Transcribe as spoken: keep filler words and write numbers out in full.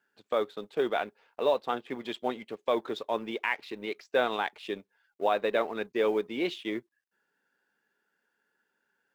to focus on too. But and a lot of times people just want you to focus on the action, the external action, why they don't want to deal with the issue.